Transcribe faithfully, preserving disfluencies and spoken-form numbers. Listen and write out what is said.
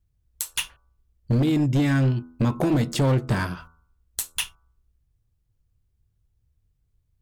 Min dyang ma kome col tar.